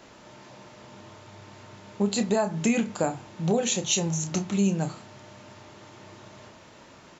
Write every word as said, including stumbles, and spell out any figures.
у тебя дырка больше чем в дуплинах